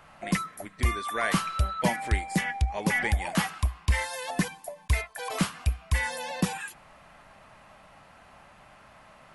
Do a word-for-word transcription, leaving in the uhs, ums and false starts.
We do this right. Bum freaks, all up in ya.